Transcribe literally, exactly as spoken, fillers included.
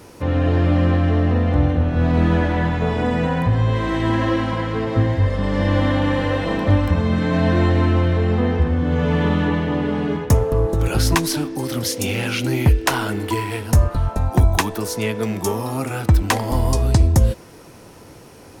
Проснулся утром снежный ангел, укутал снегом город мой.